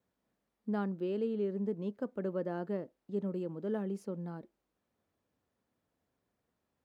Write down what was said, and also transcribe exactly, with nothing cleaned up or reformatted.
நான் வேலையிலிருந்து நீக்கப்படுவதாக என்னுடைய முதலாளி சொன்னார்.